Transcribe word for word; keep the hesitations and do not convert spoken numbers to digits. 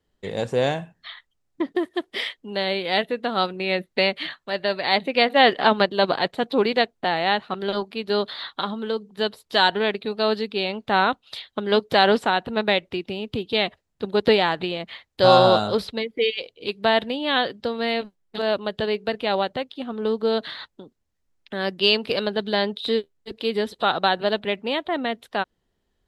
ऐसे है। नहीं, ऐसे तो हम नहीं हंसते हैं। मतलब ऐसे कैसे अ, मतलब अच्छा थोड़ी लगता है यार। हम लोग की जो हम लोग जब चारों लड़कियों का वो जो गैंग था, हम लोग चारों साथ में बैठती थी, ठीक है। तुमको तो याद ही है। तो हाँ हाँ। उसमें से एक बार नहीं यार तुम्हें, अ, मतलब एक बार क्या हुआ था कि हम लोग गेम के मतलब लंच के जस्ट बाद वाला पीरियड नहीं आता है मैथ्स का,